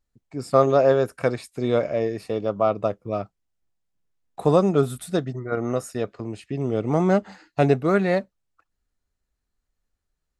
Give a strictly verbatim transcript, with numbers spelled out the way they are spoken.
Sonra evet karıştırıyor e, şeyle bardakla. Kolanın özütü de bilmiyorum nasıl yapılmış bilmiyorum ama hani böyle